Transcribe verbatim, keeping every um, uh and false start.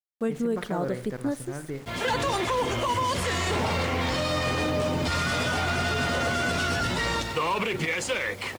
Where do a crowd of witnesses? Dobry piesek!